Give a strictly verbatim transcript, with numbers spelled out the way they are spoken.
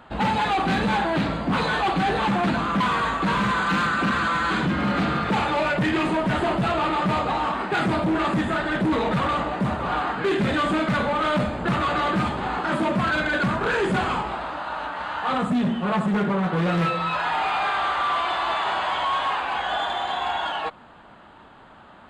Ahora sí, ahora sí me van a apoyar.